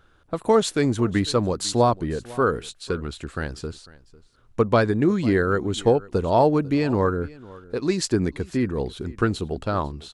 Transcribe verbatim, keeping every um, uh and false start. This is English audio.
"Of course things would be somewhat sloppy at first," said Mister Francis, "but by the new year it was hoped that all would be in order, at least in the cathedrals in principal towns.